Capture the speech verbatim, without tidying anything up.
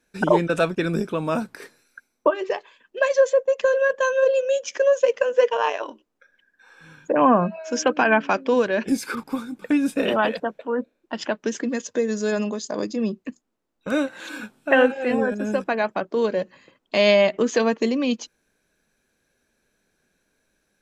E ainda tava querendo reclamar. Pois é, mas você tem que aumentar meu limite, que não sei o que, não sei o que lá. Eu, então, se você pagar a fatura... Isso que eu... Pois é. Eu acho que é por, acho que é por isso que minha supervisora não gostava de mim. Eu assim, se você pagar a fatura, é, o seu vai ter limite.